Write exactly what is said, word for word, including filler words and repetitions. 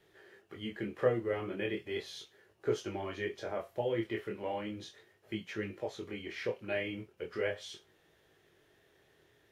But you can program and edit this, customize it to have five different lines featuring possibly your shop name, address,